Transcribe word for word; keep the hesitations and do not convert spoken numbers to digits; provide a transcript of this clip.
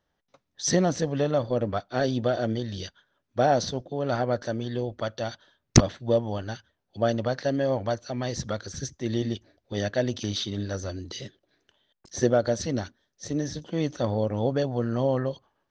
Sena se bolela hore baahi ba Amelia ba a sokola ha ba tlamehile ho pata bafu ba bona hobane ba tlameha hore ba tsamaye sebaka se setelele ho ya ka lekeisheneng la Zamdela. Sebaka sena se ne se tlo etsa hore ho be bonolo